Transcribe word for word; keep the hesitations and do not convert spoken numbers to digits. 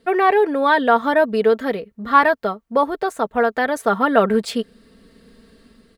କରୋନାର ନୂଆ ଲହର ବିରୋଧରେ ଭାରତ ବହୁତ ସଫଳତାର ସହ ଲଢ଼ୁଛି ।